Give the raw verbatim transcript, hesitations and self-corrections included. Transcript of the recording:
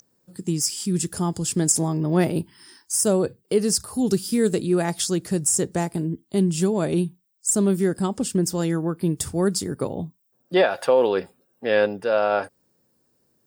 these huge accomplishments along the way. So it is cool to hear that you actually could sit back and enjoy some of your accomplishments while you're working towards your goal. Yeah, totally. And uh,